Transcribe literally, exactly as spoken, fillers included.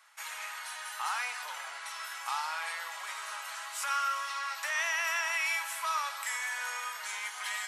I hope I will someday forgive me, please.